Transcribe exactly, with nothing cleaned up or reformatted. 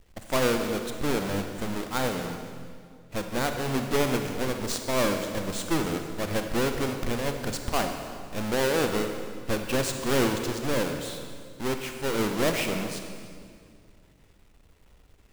fired an experiment from the island had not only damaged one of the spars of the schooner, but had broken Panofka's pipe, and moreover had just grazed his nose, which for a Russian's